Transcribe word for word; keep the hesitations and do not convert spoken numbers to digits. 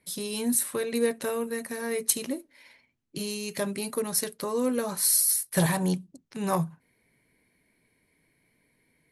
Higgins fue el libertador de acá de Chile y también conocer todos los trámites, no,